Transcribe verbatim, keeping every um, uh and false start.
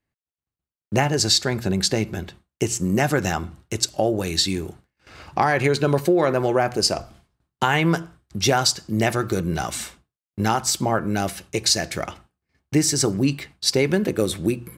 That is a strengthening statement. It's never them. It's always you. All right, here's number four, and then we'll wrap this up. I'm just never good enough, not smart enough, et cetera. This is a weak statement that goes weak